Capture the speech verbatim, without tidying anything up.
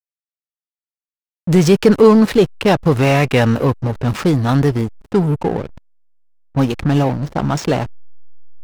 Det gick en ung flicka på vägen upp mot en skinande vit storgård. Hon gick med långsamma släp.